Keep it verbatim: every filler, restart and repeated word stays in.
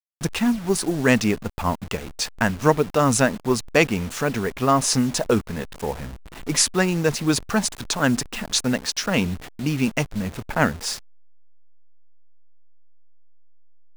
The cab was already at the park gate, and Robert Darzac was begging Frederick Larsen to open it for him, explaining that he was pressed for time to catch the next train leaving Epinay for Paris.